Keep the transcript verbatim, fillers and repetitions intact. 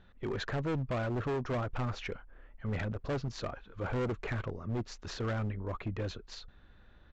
It was covered by a little dry pasture, and we had the pleasant sight of a herd of cattle amidst the surrounding rocky deserts.